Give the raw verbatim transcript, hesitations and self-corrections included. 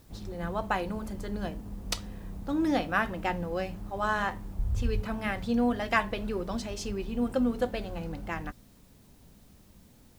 คิดเลยนะว่าไปนู่นฉันจะเหนื่อยต้องเหนื่อยมากเหมือนกันนุ้ยเพราะว่าชีวิตทำงานที่นู่นและการเป็นอยู่ต้องใช้ชีวิตที่นู่นก็ไม่รู้จะเป็นยังไงเหมือนกันนะ